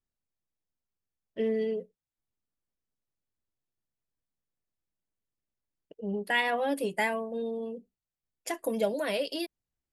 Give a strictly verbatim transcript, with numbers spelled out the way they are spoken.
Ừ, ừ, tao á thì tao chắc cũng giống mày ấy.